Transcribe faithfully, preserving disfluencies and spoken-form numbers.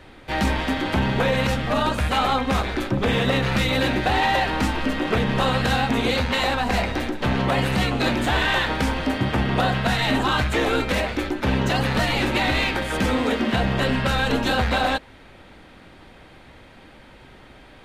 Waiting for someone, really feeling bad. Wait for love he ain't never had. Wasting good time, but man, hard to get. Just playing games, doing nothing but each other.